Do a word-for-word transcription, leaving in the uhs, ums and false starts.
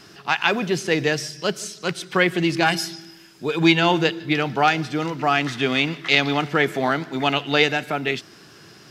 I, I would just say this. Let's let's pray for these guys. We, we know that, you know, Brian's doing what Brian's doing, and we want to pray for him. We want to lay that foundation.